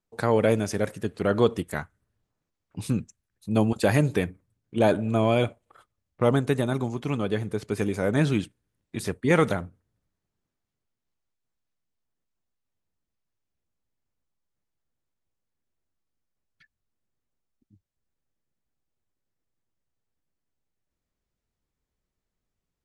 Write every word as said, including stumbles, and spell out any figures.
ahora en hacer arquitectura gótica? No mucha gente. La, no, probablemente ya en algún futuro no haya gente especializada en eso y, y se pierda.